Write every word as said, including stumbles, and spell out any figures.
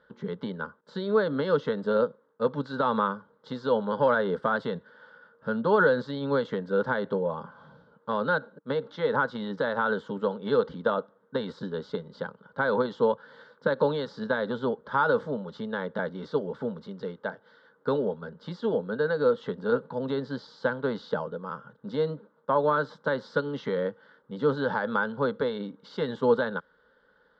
决定啊？是因为没有选择而不知道吗？其实我们后来也发现，很多人是因为选择太多啊。哦，那 McJay 他其实在他的书中也有提到类似的现象，他也会说，在工业时代，就是他的父母亲那一代，也是我父母亲这一代，跟我们其实我们的那个选择空间是相对小的嘛。你今天包括在升学，你就是还蛮会被限缩在哪。